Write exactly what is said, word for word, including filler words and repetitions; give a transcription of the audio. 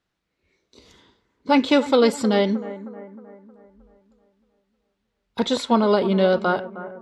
Thank you for listening. I just want to let you know that